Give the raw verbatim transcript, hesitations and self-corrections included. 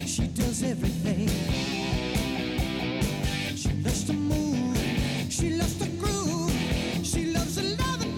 She does everything. She loves to move. She loves to groove. She loves a loving